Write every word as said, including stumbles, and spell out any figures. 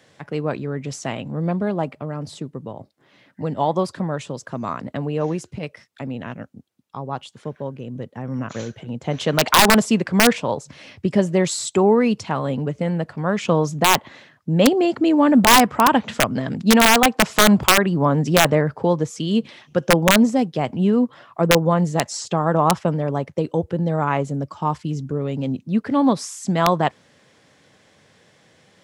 exactly what you were just saying. Remember, like around Super Bowl, when all those commercials come on, and we always pick, I mean, I don't, I'll watch the football game, but I'm not really paying attention. Like, I want to see the commercials because there's storytelling within the commercials that may make me want to buy a product from them. You know, I like the fun party ones. Yeah, they're cool to see, but the ones that get you are the ones that start off and they're like, they open their eyes and the coffee's brewing and you can almost smell that